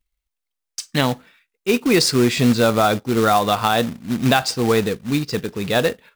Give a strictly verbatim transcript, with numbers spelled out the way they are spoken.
Now, aqueous solutions of uh, glutaraldehyde, that's the way that we typically get it,